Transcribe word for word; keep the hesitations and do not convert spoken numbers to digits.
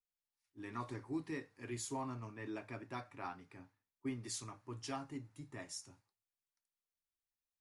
Le note acute risuonano nella cavità cranica, quindi sono appoggiate di testa.